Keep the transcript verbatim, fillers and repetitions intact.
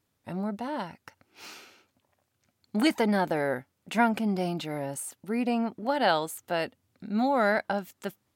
And we're back with another Drunk and Dangerous, reading what else but more of the